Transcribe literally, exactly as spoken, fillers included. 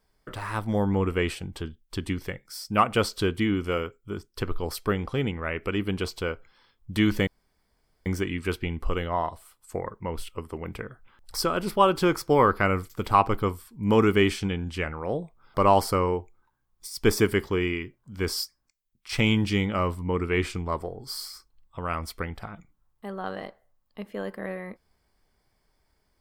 to have more motivation to to do things, not just to do the the typical spring cleaning, right, but even just to do things things that you've just been putting off for most of the winter. So I just wanted to explore kind of the topic of motivation in general, but also specifically this changing of motivation levels around springtime. I love it. I feel like our